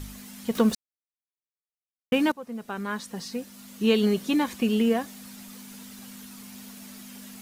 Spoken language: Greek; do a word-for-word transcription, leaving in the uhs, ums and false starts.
και τον πριν από την Επανάσταση η ελληνική ναυτιλία